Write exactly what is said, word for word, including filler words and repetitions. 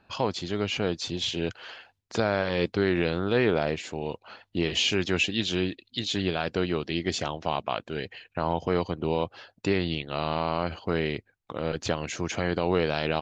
好奇这个事儿，其实，在对人类来说，也是就是一直一直以来都有的一个想法吧，对。然后会有很多电影啊，会呃讲述穿越到未来，然